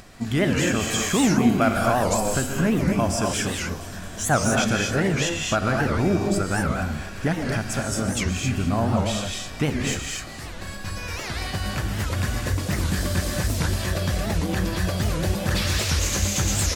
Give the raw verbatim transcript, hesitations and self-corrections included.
گل شد شوری برخاست فتنه‌ای حاصل شد. سرنشترش بر رگ روح زدن، یک قطره از آن جوشید و نامش دل شد.